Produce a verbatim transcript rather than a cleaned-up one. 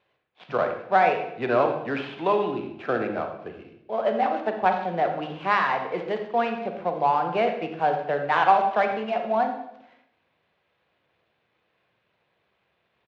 strike. Right. You know, you're slowly turning up the heat. Well, and that was the question that we had. Is this going to prolong it because they're not all striking at once?